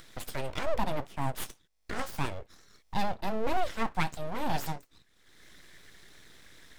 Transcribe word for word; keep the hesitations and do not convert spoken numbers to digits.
of time I'm getting approached often in, in many heartbreaking ways of